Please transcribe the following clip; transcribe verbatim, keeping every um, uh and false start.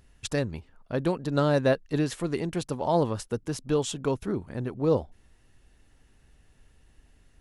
Understand me. I don't deny that it is for the interest of all of us that this bill should go through, and it will.